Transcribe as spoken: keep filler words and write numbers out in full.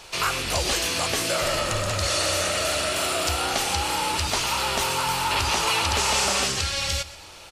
I'm going under.